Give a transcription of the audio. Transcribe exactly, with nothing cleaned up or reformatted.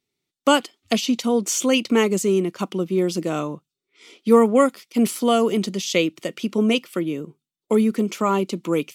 But, as she told Slate magazine a couple of years ago, your work can flow into the shape that people make for you, or you can try to break